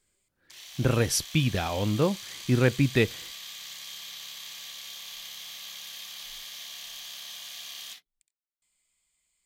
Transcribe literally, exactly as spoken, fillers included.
Respira hondo y repite: